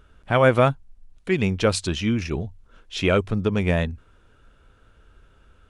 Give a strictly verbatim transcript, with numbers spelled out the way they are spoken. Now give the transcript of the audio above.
However, feeling just as usual, she opened them again.